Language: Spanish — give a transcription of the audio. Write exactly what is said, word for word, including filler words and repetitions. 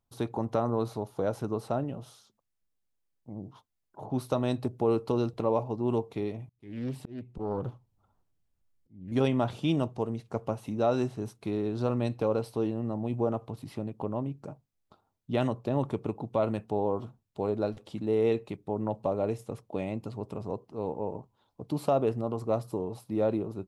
Estoy contando, eso fue hace dos años, mm, justamente por todo el trabajo duro que, que hice y por, yo imagino por mis capacidades, es que realmente ahora estoy en una muy buena posición económica. Ya no tengo que preocuparme por, por el alquiler, que por no pagar estas cuentas, otras, ot- o, o, o tú sabes, ¿no? Los gastos diarios de